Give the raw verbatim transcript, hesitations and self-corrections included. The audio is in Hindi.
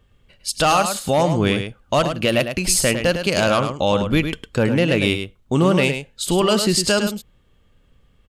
स्टार्स फॉर्म हुए और गैलेक्टिक सेंटर के अराउंड ऑर्बिट करने लगे। उन्होंने सोलर सिस्टम